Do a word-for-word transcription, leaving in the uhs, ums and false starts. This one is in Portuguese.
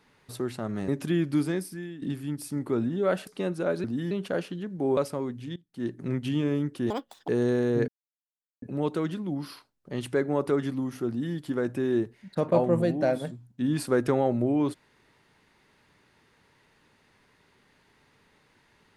nosso orçamento. Entre duzentos e vinte e cinco ali, eu acho que quinhentos reais ali a gente acha de boa. Passar o dia, que- um dia em que é um hotel de luxo. A gente pega um hotel de luxo ali que vai ter Só pra aproveitar, almoço. né? Isso, vai ter um almoço.